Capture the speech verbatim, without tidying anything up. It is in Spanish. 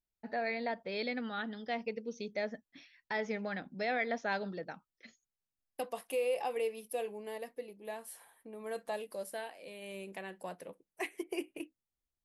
Hasta ver en la tele nomás, nunca es que te pusiste a, a decir, bueno, voy a ver la saga completa. Capaz que habré visto alguna de las películas número tal cosa en Canal cuatro.